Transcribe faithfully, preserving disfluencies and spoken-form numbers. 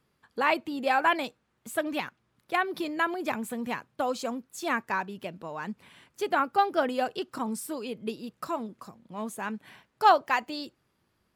来治疗咱的酸痛，减轻咱每种酸痛，多上正佳美健保丸。这段广告里有一空四一二一空空五三，顾家己